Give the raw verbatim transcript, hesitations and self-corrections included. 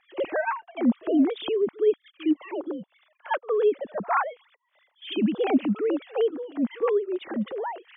and seeing that she was wasted completely, a belief in the goddess, she began to breathe faintly and slowly returned to life.